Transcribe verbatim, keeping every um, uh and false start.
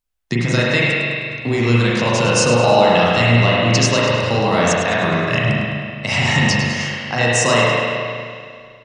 Because I think we live in a culture that's so all or nothing. Like, we just like to polarize everything. And it's like,